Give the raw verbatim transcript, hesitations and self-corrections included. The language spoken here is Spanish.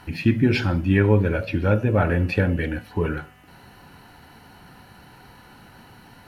Municipio San Diego de la ciudad de Valencia en Venezuela.